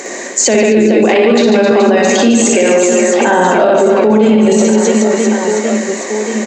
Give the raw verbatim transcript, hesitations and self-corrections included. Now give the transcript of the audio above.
So you were able to work on those key skills uh, of recording, listening,